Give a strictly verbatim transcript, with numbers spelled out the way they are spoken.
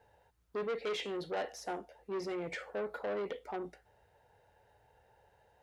Lubrication is wet sump using a trochoid pump.